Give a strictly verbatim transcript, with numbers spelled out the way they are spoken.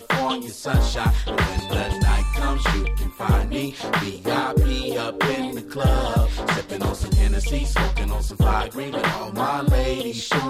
on your sunshine. And when the night comes, you can find me V I P up in the club, sipping on some Hennessy, smoking on some fire green, with all my ladies shooting